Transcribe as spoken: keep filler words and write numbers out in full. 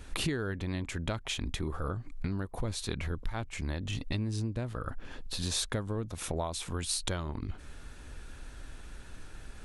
cured an introduction to her, and requested her patronage in his endeavor to discover the Philosopher's Stone.